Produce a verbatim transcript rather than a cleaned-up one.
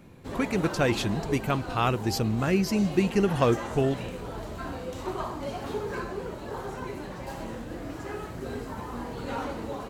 Quick invitation to become part of this amazing beacon of hope called